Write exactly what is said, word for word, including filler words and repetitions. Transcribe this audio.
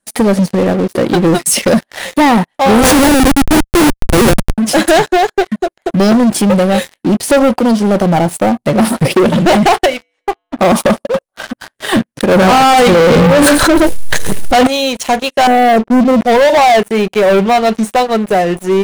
스트 같은 소리라고 있다 이러고 지금 야 너는 지금 내가 입석을 끊어주려다 말았어? 내가 막 이러는데 어. 그러다 아, 아니 자기가 돈을 벌어봐야지 이게 얼마나 비싼 건지 알지.